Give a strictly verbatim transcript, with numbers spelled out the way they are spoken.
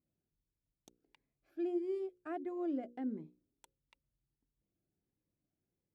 Fli ʋi aɖewo le eme.